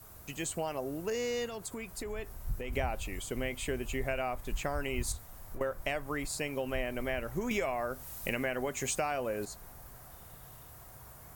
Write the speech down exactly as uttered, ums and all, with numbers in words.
you just want a little tweak to it, they got you. So make sure that you head off to Charney's, where every single man, no matter who you are, and no matter what your style is,